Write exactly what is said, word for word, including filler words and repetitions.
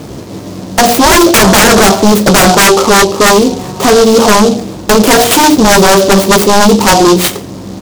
A series of biographies about both Coldplay, Kelly Lee Hong, and Cash Chief Murders was recently published.